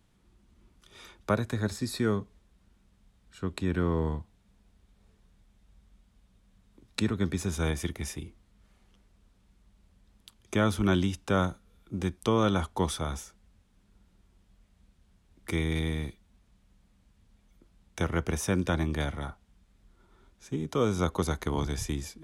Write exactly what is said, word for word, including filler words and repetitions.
Para este ejercicio yo quiero, quiero que empieces a decir que sí. Que hagas una lista de todas las cosas que te representan en guerra. ¿Sí? Todas esas cosas que vos decís,